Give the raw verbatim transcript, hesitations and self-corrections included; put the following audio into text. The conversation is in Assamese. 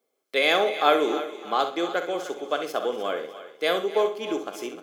তেওঁ আৰু মাক দেউতাকৰ চকু পানী চাব নোৱাৰে তেওঁলোকৰ কি দুখ আছিল